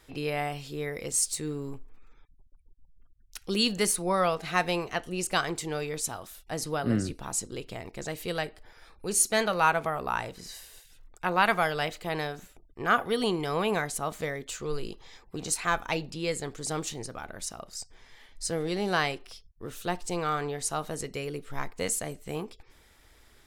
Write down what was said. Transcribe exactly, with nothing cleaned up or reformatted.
The idea here is to leave this world having at least gotten to know yourself as well mm. as you possibly can. Because I feel like we spend a lot of our lives, a lot of our life kind of not really knowing ourselves very truly. We just have ideas and presumptions about ourselves. So really like reflecting on yourself as a daily practice, I think.